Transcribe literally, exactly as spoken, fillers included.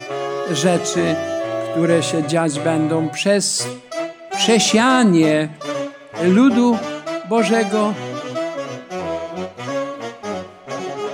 rzeczy, które się dziać będą przez przesianie ludu Bożego